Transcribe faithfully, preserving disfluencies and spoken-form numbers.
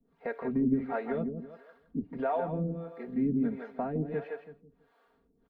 Herr Kollege Fayot, ich glaube, wir leben in zwei